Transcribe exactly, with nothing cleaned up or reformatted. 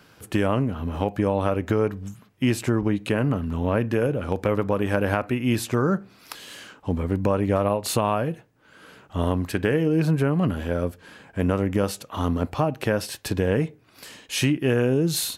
Young, I hope you all had a good Easter weekend. I know I did. I hope everybody had a happy Easter. Hope everybody got outside. Um, today, ladies and gentlemen, I have another guest on my podcast today. She is